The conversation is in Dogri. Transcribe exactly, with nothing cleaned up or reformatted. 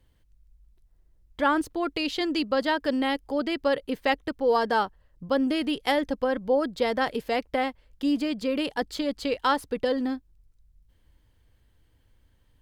ट्रांसपोर्टेशन दी बजह कन्नै कोह्दे पर इफैक्ट पोआ दा बंदे दी हैल्थ पर बहुत जैदा इफैक्ट ऐ की जे जेह्ड़े अच्छे अच्छे हास्पिटल न